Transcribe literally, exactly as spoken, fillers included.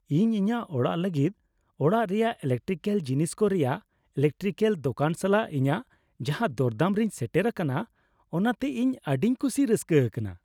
ᱤᱧ ᱤᱧᱟᱹᱜ ᱚᱲᱟᱜ ᱞᱟᱹᱜᱤᱫ ᱚᱲᱟᱜ ᱨᱮᱭᱟᱜ ᱤᱞᱮᱠᱴᱨᱤᱠᱮᱹᱞ ᱡᱤᱱᱤᱥ ᱠᱚ ᱨᱮᱭᱟᱜ ᱤᱞᱮᱠᱴᱨᱤᱠᱮᱹᱞ ᱫᱳᱠᱟᱱ ᱥᱟᱞᱟᱜ ᱤᱧᱟᱹᱜ ᱡᱟᱦᱟᱸ ᱫᱚᱨᱫᱟᱢ ᱨᱮᱧ ᱥᱮᱴᱮᱨ ᱟᱠᱟᱱᱟ ᱚᱱᱟᱛᱮ ᱤᱧ ᱟᱹᱰᱤᱧ ᱠᱩᱥᱤ ᱨᱟᱹᱥᱠᱟᱹ ᱟᱠᱟᱱᱟ ᱾